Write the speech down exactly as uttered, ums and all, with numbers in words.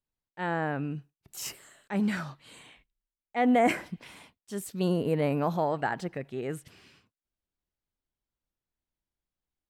Um, I know. And then just me eating a whole batch of cookies.